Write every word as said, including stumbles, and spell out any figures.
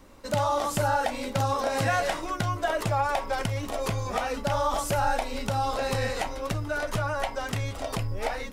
داغ سری داغه خونم در گردنی تو ای داغ سری داغه خونم در گردنی تو ای